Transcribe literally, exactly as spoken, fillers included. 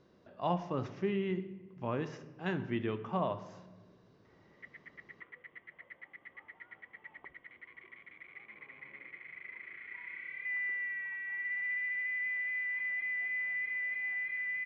offers free voice and video calls.